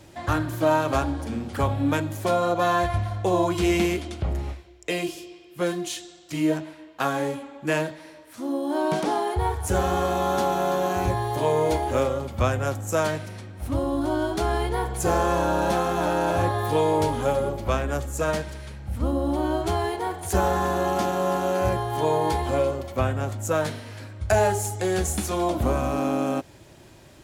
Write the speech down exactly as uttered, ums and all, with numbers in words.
Anverwandten kommen vorbei. Oh je, ich wünsch dir eine frohe Weihnachtszeit. Frohe Weihnachtszeit. Frohe Weihnachtszeit. Frohe Weihnachtszeit. Frohe Weihnachtszeit. Frohe Weihnachtszeit. Es ist so wahr.